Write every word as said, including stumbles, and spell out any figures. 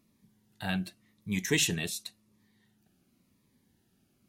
and nutritionist,